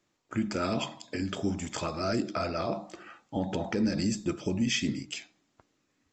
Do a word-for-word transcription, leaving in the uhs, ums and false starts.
Plus tard, elle trouve du travail à la en tant qu'analyste de produits chimiques.